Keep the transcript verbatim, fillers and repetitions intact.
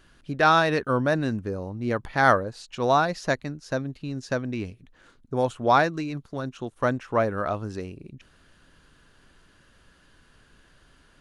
He died at Ermenonville, near Paris, July second, seventeen seventy-eight, the most widely influential French writer of his age.